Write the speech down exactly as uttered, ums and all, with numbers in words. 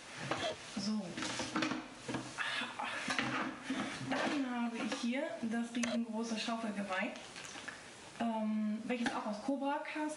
So. Dann habe ich hier das riesengroße Schaufelgeweih, ähm, welches auch aus Cobra Cast